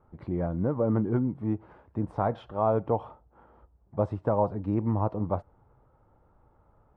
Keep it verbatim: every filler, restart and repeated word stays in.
erklären, ne? Weil man irgendwie den Zeitstrahl doch, was sich daraus ergeben hat und was